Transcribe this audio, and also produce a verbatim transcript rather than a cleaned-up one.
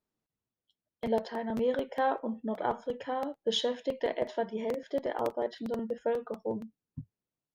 In Lateinamerika und Nordafrika beschäftigt er etwa die Hälfte der arbeitenden Bevölkerung.